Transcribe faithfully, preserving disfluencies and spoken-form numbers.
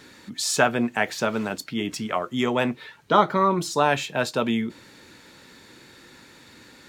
seven x seven, that's P A T R E O N dot com slash S W.